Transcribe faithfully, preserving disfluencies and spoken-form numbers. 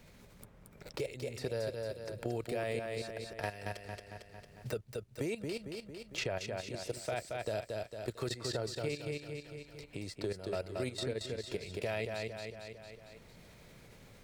getting into the, the board games, and the the big change is the fact that because he's so keen, he's doing a lot of research, he's getting games.